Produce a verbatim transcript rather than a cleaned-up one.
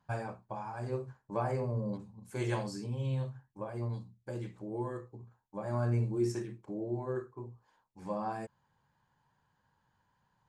Vai a paio, vai um feijãozinho, vai um pé de porco, vai uma linguiça de porco, vai